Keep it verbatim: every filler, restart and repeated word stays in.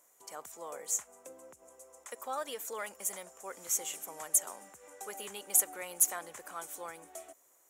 detailed floors. The quality of flooring is an important decision for one's home. With the uniqueness of grains found in pecan flooring,